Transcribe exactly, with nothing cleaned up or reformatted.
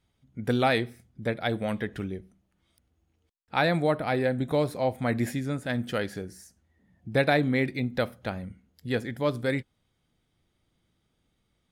the life that I wanted to live. I am what I am because of my decisions and choices that I made in tough time. Yes, it was very